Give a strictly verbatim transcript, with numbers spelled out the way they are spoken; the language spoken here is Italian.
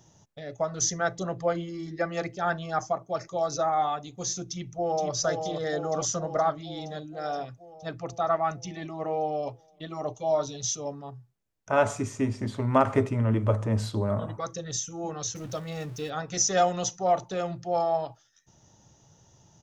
Eh, quando si mettono poi gli americani a fare qualcosa di questo tipo, tipo sai che loro sono bravi nel, nel portare avanti le loro, le loro cose, insomma. Ah sì sì sì, sul marketing non li batte Non li nessuno. batte nessuno, assolutamente, anche se è uno sport un po',